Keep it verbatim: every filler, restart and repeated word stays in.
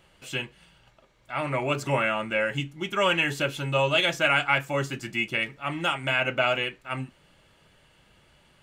I don't know what's going on there. He we throw an interception though. Like I said, I, I forced it to D K. I'm not mad about it. I'm